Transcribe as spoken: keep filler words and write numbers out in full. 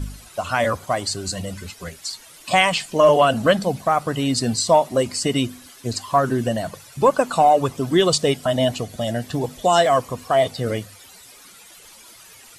the higher prices and interest rates. Cash flow on rental properties in Salt Lake City is harder than ever. Book a call with the Real Estate Financial Planner to apply our proprietary